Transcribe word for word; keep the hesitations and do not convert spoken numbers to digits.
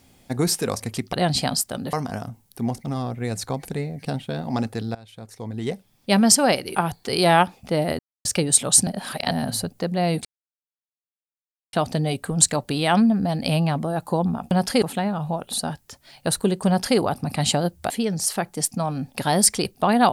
augusti då ska klippa den tjänsten. Då måste man ha redskap för det kanske, om man inte lär sig att slå med lie. Ja, men så är det ju. Att, ja, det ska ju slås ner. Så det blir ju klart en ny kunskap igen, men ängar börjar komma. Jag tror på flera håll, så att jag skulle kunna tro att man kan köpa. Det finns faktiskt någon gräsklippare idag